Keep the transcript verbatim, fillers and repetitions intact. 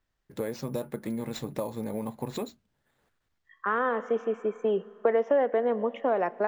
todo eso, dar pequeños resultados en algunos cursos. Ah, sí, sí, sí, sí. Pero eso depende mucho de la clase.